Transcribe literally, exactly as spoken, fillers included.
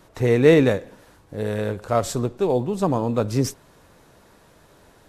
T L ile e, karşılıklı olduğu zaman onda cins